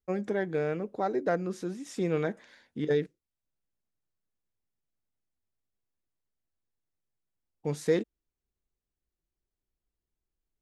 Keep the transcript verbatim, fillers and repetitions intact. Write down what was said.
estão entregando qualidade nos seus ensinos, né? E aí, conselho,